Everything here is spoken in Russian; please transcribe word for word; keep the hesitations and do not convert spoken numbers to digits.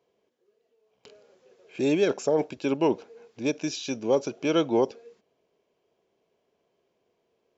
фейерверк санкт петербург две тысячи двадцать первый год